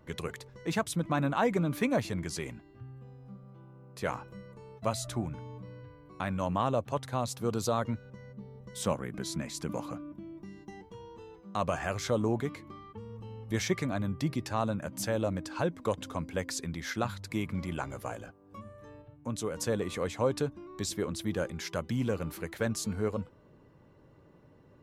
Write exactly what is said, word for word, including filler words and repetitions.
gedrückt. Ich hab's mit meinen eigenen Fingerchen gesehen. Tja, was tun? Ein normaler Podcast würde sagen, sorry, bis nächste Woche. Aber Herrscherlogik? Wir schicken einen digitalen Erzähler mit Halbgottkomplex in die Schlacht gegen die Langeweile. Und so erzähle ich euch heute, bis wir uns wieder in stabileren Frequenzen hören,